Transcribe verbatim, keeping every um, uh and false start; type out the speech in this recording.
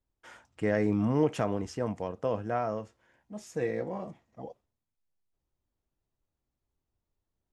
que hay mucha munición por todos lados. No sé, vos,